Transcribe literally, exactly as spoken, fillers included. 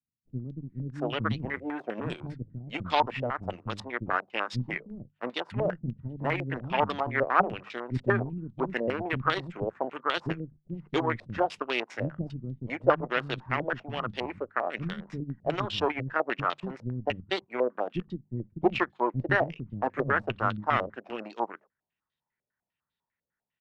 celebrity interviews, or news. You call the shots on what's in your podcast too. And guess what? Now you can call them on your auto insurance too, with the Name Your Price tool from Progressive. It works just the way it sounds. You tell Progressive how much you want to pay for car insurance, and they'll show you coverage options that fit your budget. Get your quote today at progressive dot com to join the over